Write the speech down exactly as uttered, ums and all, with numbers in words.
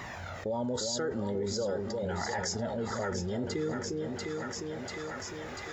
will almost certainly result in our accidentally carving into